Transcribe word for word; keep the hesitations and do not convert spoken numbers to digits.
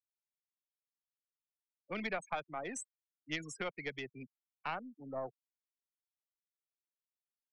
Und wie das halt mal ist, Jesus hört die Gebete an und auch